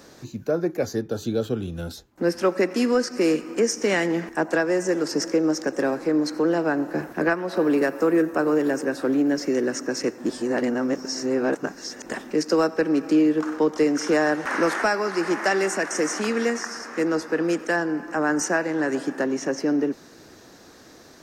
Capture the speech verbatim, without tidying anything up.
digital de casetas y gasolinas. Nuestro objetivo es que este año, a través de los esquemas que trabajemos con la banca, hagamos obligatorio el pago de las gasolinas y de las casetas digitales. Esto va a permitir potenciar los pagos digitales accesibles que nos permitan avanzar en la digitalización del